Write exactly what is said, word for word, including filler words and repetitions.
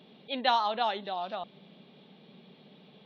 อินดอร์เอาดอร์อินดอร์เอาดอร์